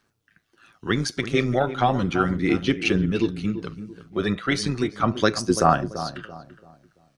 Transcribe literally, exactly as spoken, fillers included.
Rings became more common during the Egyptian Middle Kingdom, with increasingly complex designs.